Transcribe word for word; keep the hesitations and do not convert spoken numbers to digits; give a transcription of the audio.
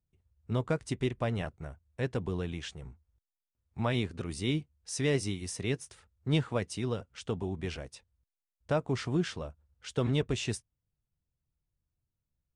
Но как теперь понятно, это было лишним. Моих друзей, связей и средств не хватило, чтобы убежать. Так уж вышло, что мне посчастливилось